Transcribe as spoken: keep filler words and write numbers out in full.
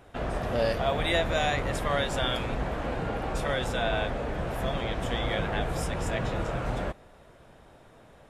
Right. Uh, what do you have uh, as far as um, as far as uh, filming? I'm sure you got to have six sections.